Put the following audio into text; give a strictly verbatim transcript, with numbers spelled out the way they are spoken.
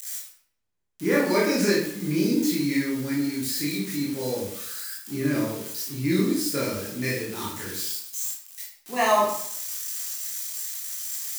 Yeah, what does it mean to you when you see people, you know, use the knitted knockers? Well,